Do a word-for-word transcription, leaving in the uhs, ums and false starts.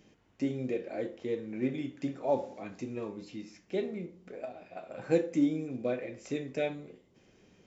thing that I can really think of until now which is can be uh hurting but at the same time